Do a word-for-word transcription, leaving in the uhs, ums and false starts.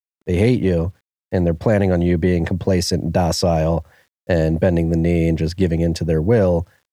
they hate you and they're planning on you being complacent and docile and bending the knee and just giving into their will,